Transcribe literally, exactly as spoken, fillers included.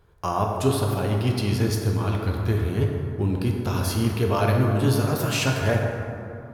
آپ جو صفائی کی چیزیں استعمال کرتے ہیں ان کی تاثیر کے بارے میں مجھے ذرا سا شک ہے۔